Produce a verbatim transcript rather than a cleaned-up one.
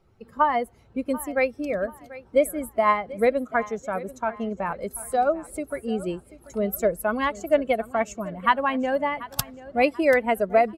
Because you can see right here, this is that ribbon cartridge I was talking about. It's so super easy to insert. So I'm actually going to get a fresh one. How do I know that? Right here it has a red